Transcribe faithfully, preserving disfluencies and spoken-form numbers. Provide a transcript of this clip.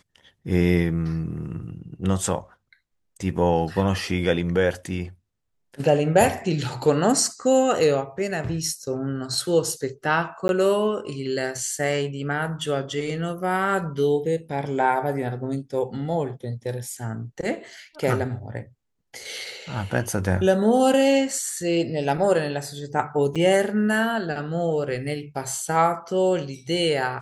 Ehm, non so, tipo, conosci Galimberti? Galimberti lo conosco e ho appena visto un suo spettacolo il sei di maggio a Genova dove parlava di un argomento molto interessante che è Ah, l'amore. ah, pensa te. L'amore, se, nell'amore nella società odierna, l'amore nel passato, l'idea